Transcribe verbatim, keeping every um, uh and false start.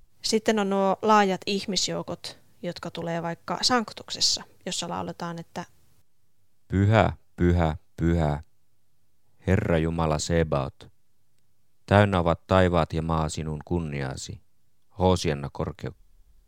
Sitten on nuo laajat ihmisjoukot, jotka tulee vaikka sanktuksessa, jossa lauletaan, että Pyhä, pyhä, pyhä, Herra Jumala Sebaot, täynnä ovat taivaat ja maa sinun kunniaasi, Hoosianna korkeu.